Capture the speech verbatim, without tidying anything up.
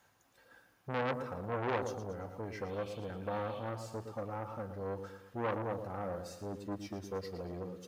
莫尔塔诺沃村委员会是俄罗斯联邦阿斯特拉罕州沃洛达尔斯基区所属的一个村